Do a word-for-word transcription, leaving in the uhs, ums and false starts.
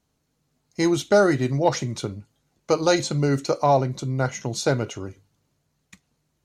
He was buried in Washington, but later moved to Arlington National Cemetery.